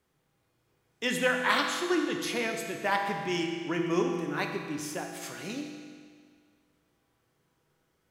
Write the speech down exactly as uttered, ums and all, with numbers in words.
Is there actually the chance that that could be removed and I could be set free?